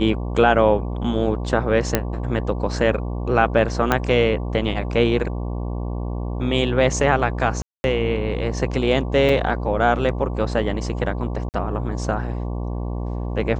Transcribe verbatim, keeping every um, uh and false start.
Y claro, muchas veces me tocó ser la persona que tenía que ir mil veces a la casa de ese cliente a cobrarle porque, o sea, ya ni siquiera contestaba los mensajes. De que